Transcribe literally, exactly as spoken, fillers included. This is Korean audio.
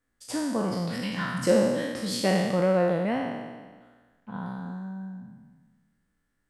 참고로 저 두 시간을 걸어가려면 아,